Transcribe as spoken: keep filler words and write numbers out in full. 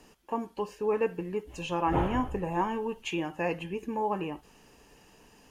Tameṭṭut twala belli ṭṭejṛa-nni telha i wučči, teɛǧeb i tmuɣli.